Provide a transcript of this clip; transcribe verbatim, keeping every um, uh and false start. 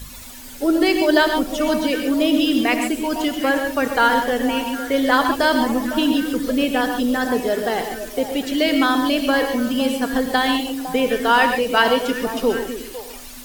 उंदे कोला पुच्छो जे उ'नेंगी मैक्सिको च परख पड़ताल करने ते लापता मनुक्खें गी तुप्पने दा किन्ना तजरबा ऐ ते पिछले मामलें पर उंदियें सफलताएं दे रिकार्ड दे बारे च पुच्छो।